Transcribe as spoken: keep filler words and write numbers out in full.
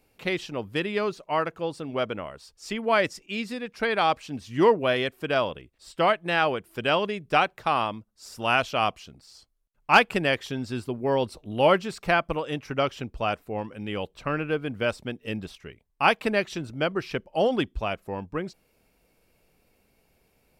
educational videos, articles, and webinars. See why it's easy to trade options your way at Fidelity. Start now at fidelity.com slash options. iConnections is the world's largest capital introduction platform in the alternative investment industry. iConnections' membership-only platform brings